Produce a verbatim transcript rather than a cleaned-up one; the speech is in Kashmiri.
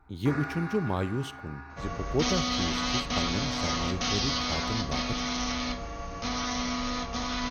یہ وٕچھن چھ مایوس کن ز بہٕ کوتاہ فیس چھس پننین سرمایہ کٲری کھاتن باپت